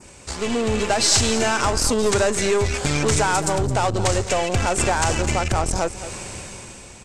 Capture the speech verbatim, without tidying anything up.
Do mundo, da China ao sul do Brasil, usavam o tal do moletom rasgado com a calça rasgada.